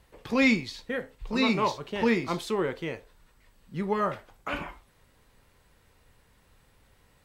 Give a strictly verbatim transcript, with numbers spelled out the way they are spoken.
Please. Here. Please. Not, no, I can't. Please. I'm sorry, I can't. You were.